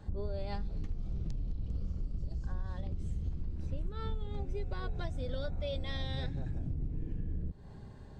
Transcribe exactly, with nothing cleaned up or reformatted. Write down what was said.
Kuya Alex, si Mama, si Papa, si Lotte na